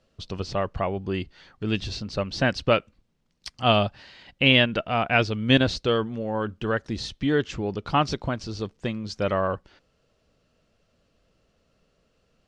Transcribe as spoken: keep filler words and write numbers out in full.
Most of us are probably religious in some sense, but uh, and uh, as a minister, more directly spiritual, the consequences of things that are